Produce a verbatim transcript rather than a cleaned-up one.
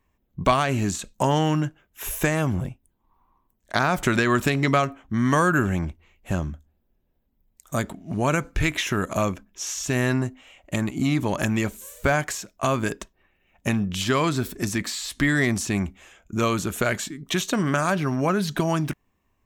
by his own family after they were thinking about murdering him. Like, what a picture of sin and evil and the effects of it. And Joseph is experiencing those effects. Just imagine what is going through